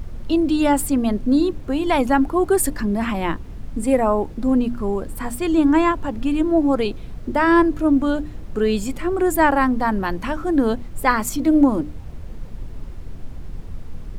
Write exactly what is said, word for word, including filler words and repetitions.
India सिमेन्टनि बै लाइजामखौ गोसोखांनो हाया, जेराव धनीखौ सासे लेङाइ आफादगिरि महरै दानफ्रोमबो ब्रैजिथाम रोजा रां दान बान्था होनो जासिदोंमोन।